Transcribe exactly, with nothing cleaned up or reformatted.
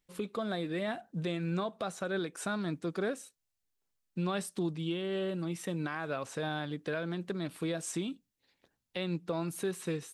fui con la idea de no pasar el examen, ¿tú crees? No estudié, no hice nada, o sea, literalmente me fui así. Entonces,